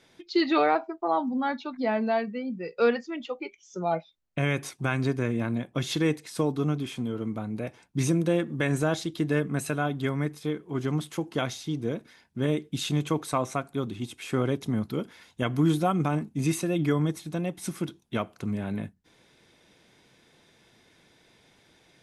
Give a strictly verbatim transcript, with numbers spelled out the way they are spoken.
Türkçe, coğrafya falan bunlar çok yerlerdeydi. Öğretimin çok etkisi var. Evet, bence de yani aşırı etkisi olduğunu düşünüyorum ben de. Bizim de benzer şekilde mesela geometri hocamız çok yaşlıydı ve işini çok savsaklıyordu. Hiçbir şey öğretmiyordu. Ya bu yüzden ben lisede geometriden hep sıfır yaptım yani.